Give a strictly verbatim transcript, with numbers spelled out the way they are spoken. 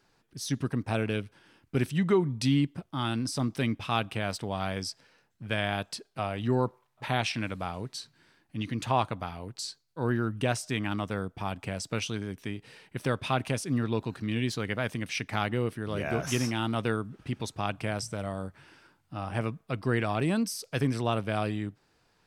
It's super competitive. But if you go deep on something podcast-wise that uh, you're passionate about and you can talk about, or you're guesting on other podcasts, especially like the if there are podcasts in your local community. So like if I think of Chicago, if you're like yes. getting on other people's podcasts that are uh, have a, a great audience, I think there's a lot of value